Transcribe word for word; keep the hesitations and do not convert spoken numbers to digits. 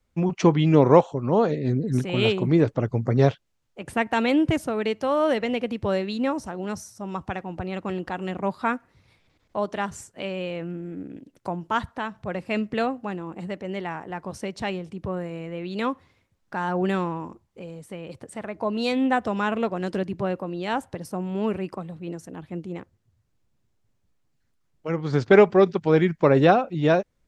mucho vino rojo, ¿no? En, en, con las Sí, comidas para acompañar. exactamente, sobre todo depende qué tipo de vinos. Algunos son más para acompañar con carne roja, otras em, con pasta, por ejemplo. Bueno, es depende la, la cosecha y el tipo de, de vino. Cada uno eh, se, est- se recomienda tomarlo con otro tipo de comidas, pero son muy ricos los vinos en Argentina. Bueno, pues espero pronto poder ir por allá y ya